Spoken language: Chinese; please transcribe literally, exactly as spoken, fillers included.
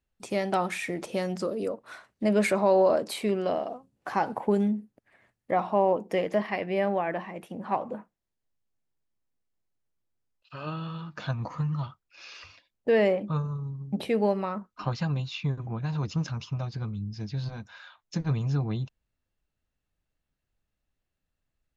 天到十天左右。那个时候我去了坎昆，然后对，在海边玩的还挺好的。啊，坎昆啊，对，你嗯，去过吗？好像没去过，但是我经常听到这个名字，就是这个名字我一